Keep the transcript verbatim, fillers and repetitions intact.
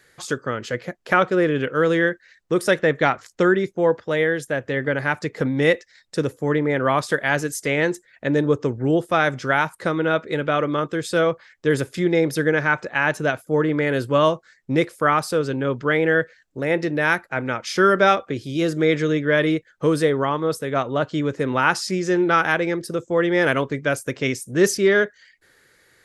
roster crunch. I ca- calculated it earlier. Looks like they've got thirty-four players that they're going to have to commit to the forty-man roster as it stands. And then with the Rule five draft coming up in about a month or so, there's a few names they're going to have to add to that forty-man as well. Nick Frasso is a no-brainer. Landon Knack, I'm not sure about, but he is Major League ready. Jose Ramos, they got lucky with him last season, not adding him to the forty-man. I don't think that's the case this year.